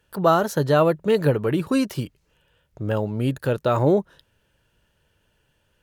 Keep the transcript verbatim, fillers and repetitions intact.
एक बार सजावट में गड़बड़ी हुई थी। मैं उम्मीद करता हूँ